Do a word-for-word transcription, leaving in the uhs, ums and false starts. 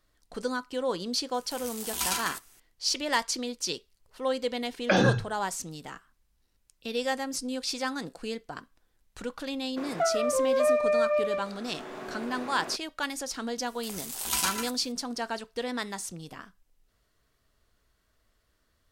고등학교로 임시 거처를 옮겼다가 십 일 아침 일찍 플로이드 베네필드로 돌아왔습니다. 에릭 아담스 뉴욕 시장은 구 일 밤 브루클린에 있는 제임스 메디슨 고등학교를 방문해 강당과 체육관에서 잠을 자고 있는 망명 신청자 가족들을 만났습니다.